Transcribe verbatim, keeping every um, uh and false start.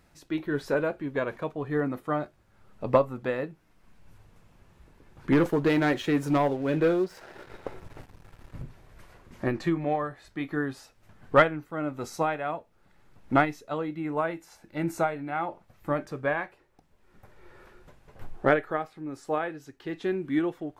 Speaker setup, you've got a couple here in the front above the bed. Beautiful day-night shades in all the windows. And two more speakers right in front of the slide out. Nice L E D lights inside and out, front to back. Right across from the slide is the kitchen. Beautiful